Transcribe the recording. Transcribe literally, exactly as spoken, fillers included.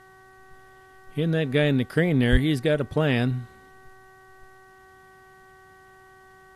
And that guy in the crane there, he's got a plan.